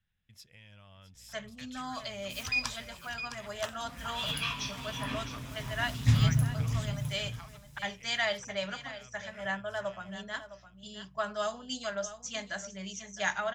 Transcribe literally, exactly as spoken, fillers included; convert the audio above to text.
Termino eh, este nivel de juego, me voy al otro, y después al otro, etcétera. Y esto pues obviamente altera el cerebro porque está generando la dopamina. Y cuando a un niño lo sientas y le dices ya, ahora